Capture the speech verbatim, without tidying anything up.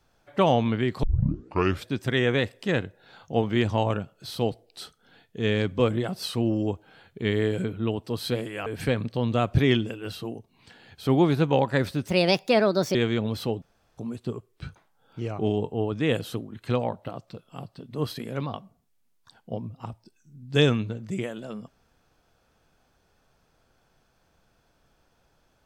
Om vi kommer efter tre veckor och vi har sått, eh, börjat så, eh, låt oss säga femtonde april eller så. Så går vi tillbaka efter tre veckor och då ser vi om sådd kommit upp. Ja. Och, och det är solklart att, att då ser man om att den delen